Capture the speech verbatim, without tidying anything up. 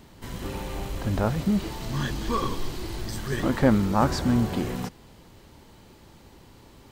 Den darf ich nicht? Okay, Marksman geht.